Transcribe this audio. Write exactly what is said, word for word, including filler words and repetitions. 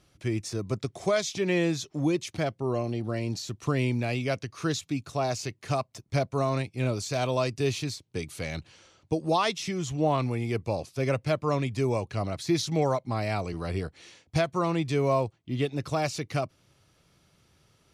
pizza. But the question is, which pepperoni reigns supreme? Now, you got the crispy classic cupped pepperoni, you know, the satellite dishes. Big fan. But why choose one when you get both? They got a pepperoni duo coming up. See, this is more up my alley right here. Pepperoni duo, you're getting the classic cup.